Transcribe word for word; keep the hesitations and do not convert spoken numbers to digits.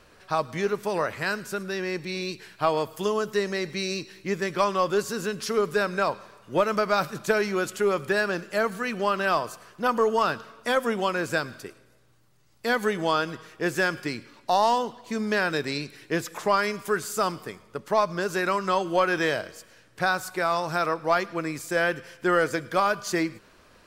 how beautiful or handsome they may be, how affluent they may be. You think, oh no, this isn't true of them. No, what I'm about to tell you is true of them and everyone else. Number one, everyone is empty. Everyone is empty. All humanity is crying for something. The problem is they don't know what it is. Pascal had it right when he said there is a God-shaped